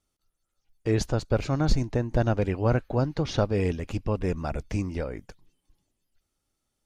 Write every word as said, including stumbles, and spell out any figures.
Estas personas intentan averiguar cuánto sabe el equipo de Martin Lloyd.